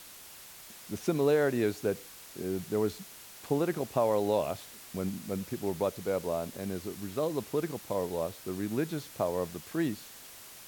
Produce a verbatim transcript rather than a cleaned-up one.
The similarity is that uh, there was political power lost when, when people were brought to Babylon, and as a result of the political power lost, the religious power of the priests